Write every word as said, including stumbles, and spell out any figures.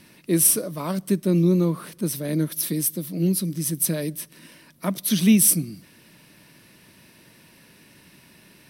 Es wartet dann nur noch das Weihnachtsfest auf uns, um diese Zeit abzuschließen.